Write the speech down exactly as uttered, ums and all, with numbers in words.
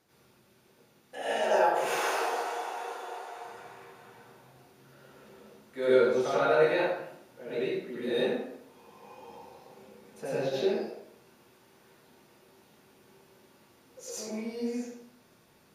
And out. Good. Let's try that again. Ready? Breathe in. Tension. Squeeze.